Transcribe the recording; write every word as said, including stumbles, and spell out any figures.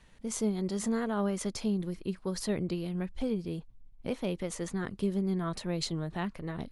This end is not always attained with equal certainty and rapidity, if Apis is not given in alteration with aconite.